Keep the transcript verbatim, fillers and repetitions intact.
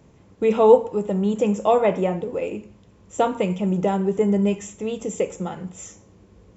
We hope, with the meetings already underway, something can be done within the next three to six months.